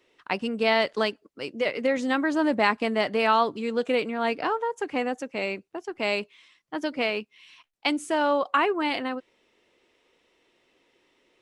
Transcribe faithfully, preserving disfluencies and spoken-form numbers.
I can get like, there, there's numbers on the back end that they all, you look at it and you're like, oh, that's okay. That's okay. That's okay. That's okay. And so I went and I was